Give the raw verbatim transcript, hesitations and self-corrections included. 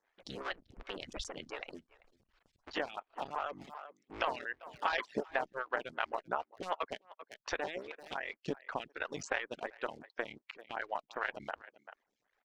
you would be interested in doing? Yeah, um, no, I could never write a memoir. Not, well, okay, okay. Today, I could confidently say that I don't think I want to write a memoir.